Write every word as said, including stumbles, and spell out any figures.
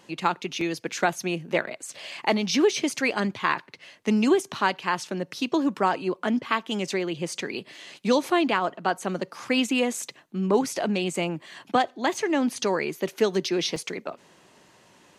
You talk to Jews, but trust me, there is. And in Jewish History Unpacked, the newest podcast from the people who brought you Unpacking Israeli History, you'll find out about some of the craziest, most amazing, but lesser-known stories that fill the Jewish history book.